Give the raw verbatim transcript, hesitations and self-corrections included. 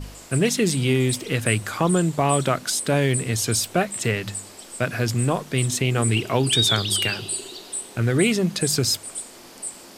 and this is used if a common bile duct stone is suspected but has not been seen on the ultrasound scan. And the reason to sus-